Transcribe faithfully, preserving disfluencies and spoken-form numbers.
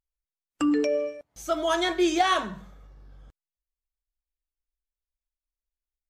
Semuanya diam.